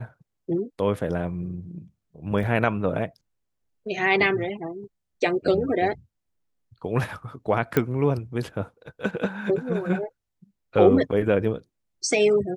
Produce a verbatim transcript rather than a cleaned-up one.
Ừ. Tôi phải làm mười hai năm rồi đấy. mười hai năm Cũng rồi hả? Chân ừ, cứng rồi đó. cũng cũng là quá cứng luôn bây giờ. Đúng rồi đó. Ủa mà ừ bây giờ nhưng mà sale hả?